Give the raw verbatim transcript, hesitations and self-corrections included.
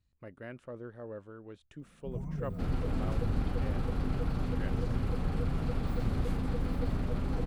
My grandfather, however, was too full of trouble to allow them to end.